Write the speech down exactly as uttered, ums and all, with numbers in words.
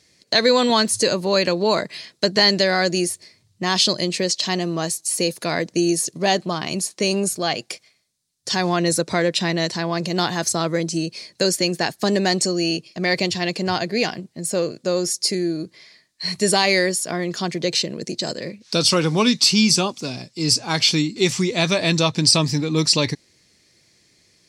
Everyone wants to avoid a war, but then there are these national interests China must safeguard, these red lines, things like Taiwan is a part of China, Taiwan cannot have sovereignty, those things that fundamentally America and China cannot agree on. And so those two desires are in contradiction with each other. That's right. And what it tees up there is actually, if we ever end up in something that looks like